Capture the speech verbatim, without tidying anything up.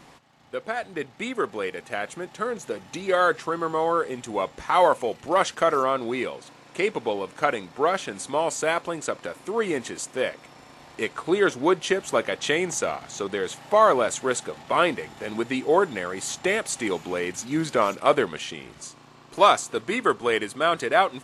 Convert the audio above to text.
The patented beaver blade attachment turns the D R trimmer mower into a powerful brush cutter on wheels, capable of cutting brush and small saplings up to three inches thick. It clears wood chips like a chainsaw, so there's far less risk of binding than with the ordinary stamp steel blades used on other machines. Plus, the beaver blade is mounted out in